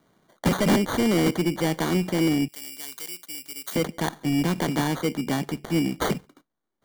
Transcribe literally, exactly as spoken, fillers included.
Questa selezione è utilizzata ampiamente negli algoritmi di ricerca in database di dati clinici.